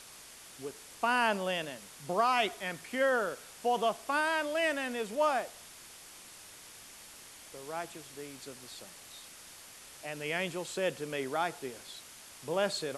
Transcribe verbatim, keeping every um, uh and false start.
with fine linen, bright and pure. For the fine linen is what? The righteous deeds of the saints. And the angel said to me, write this, blessed